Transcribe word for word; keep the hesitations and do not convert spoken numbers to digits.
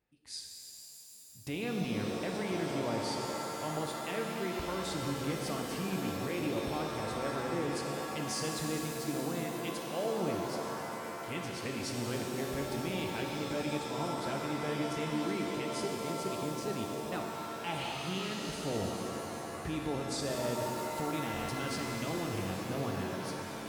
Damn near every interview I see, almost every person who gets on T V, radio, podcast, whatever it is, and says who they think is going to win, it's always Kansas City seems like a clear pick to me. How can you bet against Mahomes? How can you bet against Andy Reid? Kansas City, Kansas City, Kansas City. Now, a handful of people have said forty-niners, and that's something no one has, no one has.